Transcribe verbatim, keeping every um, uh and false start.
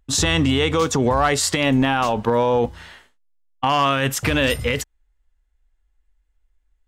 San Diego to where I stand now, bro. Oh, it's gonna... It's